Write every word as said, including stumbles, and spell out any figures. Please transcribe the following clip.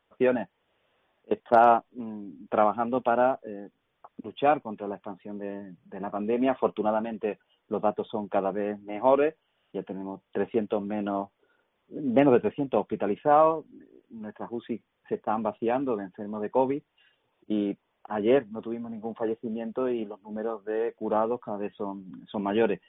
está mm, trabajando para eh, luchar contra la expansión de, de la pandemia. Afortunadamente los datos son cada vez mejores, ya tenemos trescientos menos, menos de trescientos hospitalizados, nuestras U C I se están vaciando de enfermos de COVID y ayer no tuvimos ningún fallecimiento y los números de curados cada vez son, son mayores.